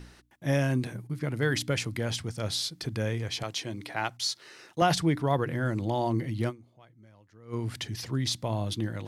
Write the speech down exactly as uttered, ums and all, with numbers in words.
And we've got a very special guest with us today, Sha-Chin Capps. Last week, Robert Aaron Long, a young white male, drove to three spas near Atlanta